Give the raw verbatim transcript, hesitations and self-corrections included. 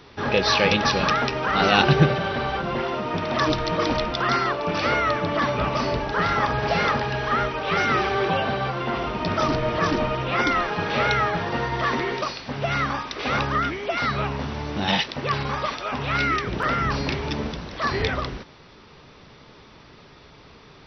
Go straight into it, like that.